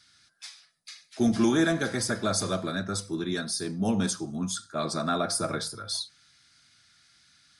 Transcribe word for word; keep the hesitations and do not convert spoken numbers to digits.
Conclogueren que aquesta classe de planetes podrien ser molt més comuns que els anàlegs terrestres.